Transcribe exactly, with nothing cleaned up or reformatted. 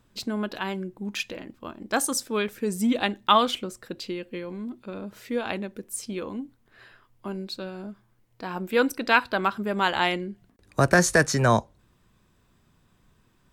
nicht nur mit allen gut stellen wollen. Das ist wohl für sie ein Ausschlusskriterium äh, für eine Beziehung. Und äh, da haben wir uns gedacht, da machen wir mal ein 私たちの